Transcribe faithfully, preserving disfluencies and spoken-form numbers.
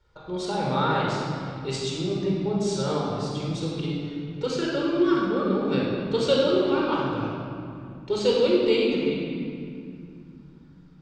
não sai mais, esse time não tem condição, esse time não sei o quê. O torcedor não largou não, velho. O torcedor não vai largar. O torcedor entende.